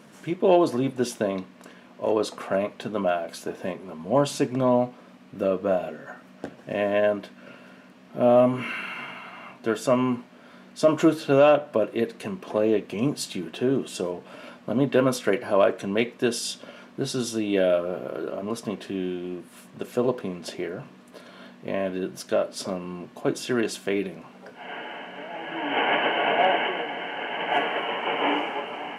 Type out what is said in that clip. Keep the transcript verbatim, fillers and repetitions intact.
People always leave this thing always cranked to the max. They think the more signal, the better. And um, there's some some truth to that, but it can play against you too. So let me demonstrate how I can make this. This is the, uh, I'm listening to the Philippines here, and it's got some quite serious fading.